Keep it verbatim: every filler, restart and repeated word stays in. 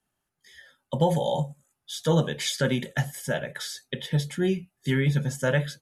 Above all, Stolovich studied aesthetics, its history, theories of aesthetics,